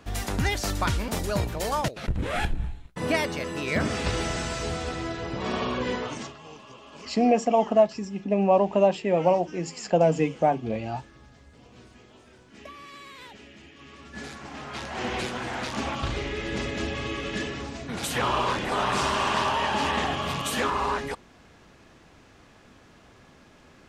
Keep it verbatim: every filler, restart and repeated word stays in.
This button will glow. Gadget here. Şimdi mesela o kadar çizgi film var, o kadar şey var. Bana o eskisi kadar zevk vermiyor ya.